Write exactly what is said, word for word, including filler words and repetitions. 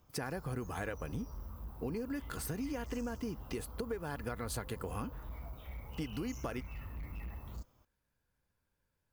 चालकहरू भएर पनि उनीहरूले कसरी यात्रीमाथि त्यस्तो व्यवहार गर्न सकेको ह? ती दुई परि